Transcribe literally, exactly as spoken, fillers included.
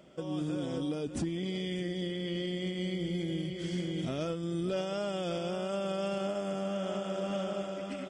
التي ألا